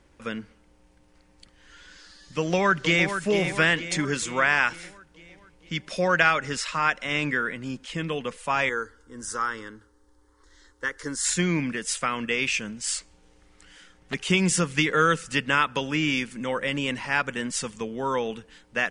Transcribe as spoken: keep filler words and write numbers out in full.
The Lord gave full vent to his wrath. He poured out his hot anger, and he kindled a fire in Zion that consumed its foundations. The kings of the earth did not believe, nor any inhabitants of the world that